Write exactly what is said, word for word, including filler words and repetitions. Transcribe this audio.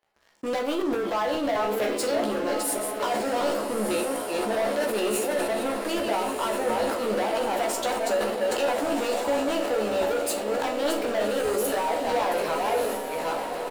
ਨਵੀਂ mobile manufacturing units ਆਧੁਨਿਕ ਹੁੰਦੇ ਮੋਟਰਵੇਜ਼ ਯੂਪੀ ਦਾ ਆਧੁਨਿਕ ਹੁੰਦਾ ਇੰਫਰਾਸਟ੍ਰਕਚਰ ਇੱਥੋਂ ਦੇ ਕੋਨੇ ਕੋਨੇ ਵਿੱਚ ਅਨੇਕ ਨਵੇਂ ਰੁਜ਼ਗਾਰ ਲਿਆ ਰਿਹਾ ਹੈ।